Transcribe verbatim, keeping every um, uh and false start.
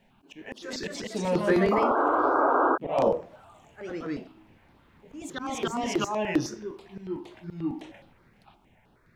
Bro, I mean, these guys, these guys, who, who, who